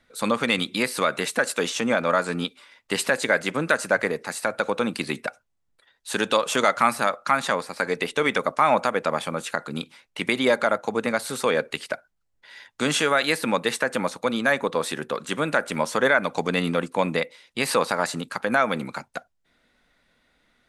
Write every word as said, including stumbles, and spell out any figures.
その船にイエスは弟子たちと一緒には乗らずに、弟子たちが自分たちだけで立ち去ったことに気づいた。すると主が感謝、感謝を捧げて人々がパンを食べた場所の近くにティベリアから小舟が裾をやってきた。群衆はイエスも弟子たちもそこにいないことを知ると、自分たちもそれらの小舟に乗り込んでイエスを探しにカペナウムに向かった。